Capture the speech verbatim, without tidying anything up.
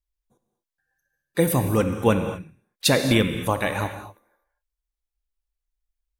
Cái vòng luẩn quẩn chạy điểm vào đại học.